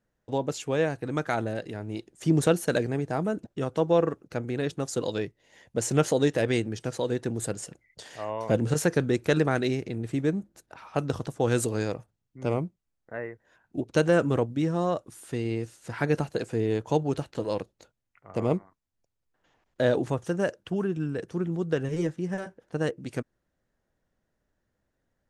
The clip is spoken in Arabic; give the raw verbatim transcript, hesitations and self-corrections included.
الموضوع بس شويه هكلمك على، يعني في مسلسل اجنبي اتعمل يعتبر كان بيناقش نفس القضيه، بس نفس قضيه عبيد مش نفس قضيه المسلسل. اه. فالمسلسل كان بيتكلم عن ايه؟ ان في بنت حد خطفها وهي صغيره. امم. تمام. ايوه. وابتدى مربيها في في حاجه تحت، في قبو تحت الارض. تمام. اه. آه فابتدى طول ال... طول المده اللي هي فيها ابتدى